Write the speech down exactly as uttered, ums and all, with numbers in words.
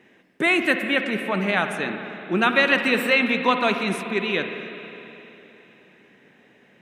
Betet wirklich von Herzen und dann werdet ihr sehen, wie Gott euch inspiriert.